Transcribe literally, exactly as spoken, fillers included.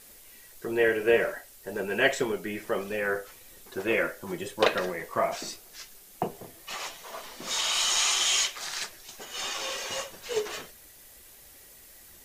from there to there. And then the next one would be from there to there. And we just work our way across.